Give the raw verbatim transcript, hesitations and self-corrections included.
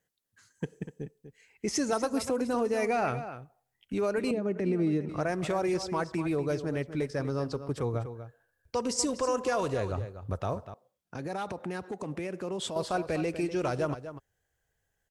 इससे ज्यादा कुछ थोड़ी ना हो जाएगा। You already have a television और आई एम श्योर ये स्मार्ट टीवी होगा, इसमें नेटफ्लिक्स, अमेज़न सब कुछ होगा। तो अब इससे ऊपर और क्या हो जाएगा बताओ? अगर आप अपने आप को कंपेयर करो सौ साल पहले के जो राजा